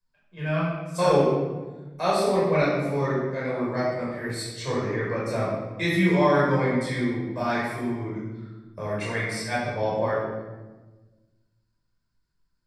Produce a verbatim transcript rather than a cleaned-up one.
you know? So Oh, I also want to point out before I know we're wrapping up here s- shortly here, but um, if you are going to buy food or drinks at the ballpark,